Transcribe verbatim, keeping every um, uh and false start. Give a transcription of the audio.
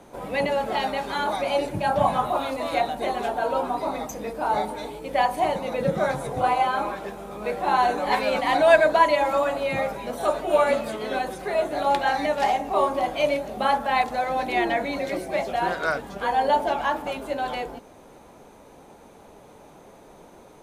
Many of the time, them ask me anything about my community, I tell them that I love my community because it has helped me be the person who I am. Because, I mean, I know everybody around here, the support, you know, it's crazy love. I've never encountered any bad vibes around here, and I really respect that. And a lot of athletes, you know, they